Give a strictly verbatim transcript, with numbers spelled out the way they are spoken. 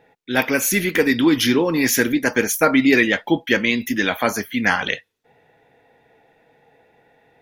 La classifica dei due gironi è servita per stabilire gli accoppiamenti della fase finale.